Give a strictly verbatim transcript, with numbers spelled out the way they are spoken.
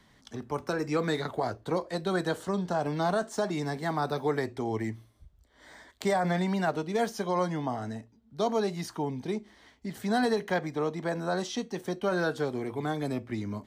il portale di Omega quattro e dovete affrontare una razzalina chiamata Collettori, che hanno eliminato diverse colonie umane. Dopo degli scontri, il finale del capitolo dipende dalle scelte effettuate dal giocatore, come anche nel primo.